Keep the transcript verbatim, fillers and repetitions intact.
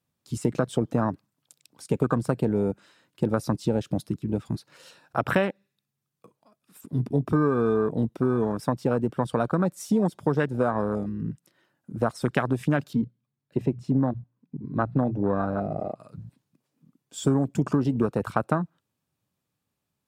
qui s'éclate sur le terrain. Parce qu'il n'y a que comme ça qu'elle, qu'elle va s'en tirer, je pense, l'équipe de France. Après, on, on, peut, on peut s'en tirer des plans sur la comète. Si on se projette vers, euh, vers ce quart de finale qui, effectivement, maintenant doit, selon toute logique, doit être atteint,